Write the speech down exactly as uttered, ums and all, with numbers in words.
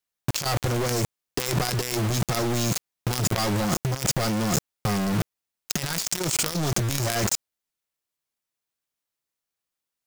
chopping away day by day, week by week, month by month, month by month. Um, and I still struggle with the B HACs.